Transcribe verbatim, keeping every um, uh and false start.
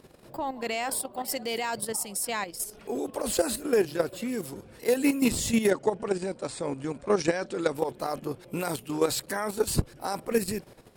Congresso considerados essenciais? O processo legislativo, ele inicia com a apresentação de um projeto, ele é votado nas duas casas, a presidência